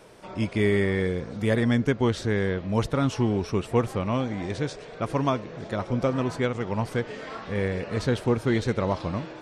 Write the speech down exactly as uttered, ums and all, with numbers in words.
y que diariamente pues eh, muestran su, su esfuerzo, ¿no? Y esa es la forma que la Junta de Andalucía reconoce eh, ese esfuerzo y ese trabajo, ¿no?